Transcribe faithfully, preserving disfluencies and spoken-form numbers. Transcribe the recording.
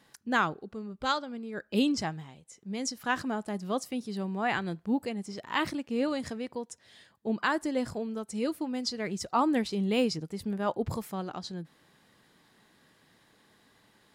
Nou, op een bepaalde manier eenzaamheid. Mensen vragen me altijd, wat vind je zo mooi aan het boek? En het is eigenlijk heel ingewikkeld om uit te leggen, omdat heel veel mensen daar iets anders in lezen. Dat is me wel opgevallen als ze het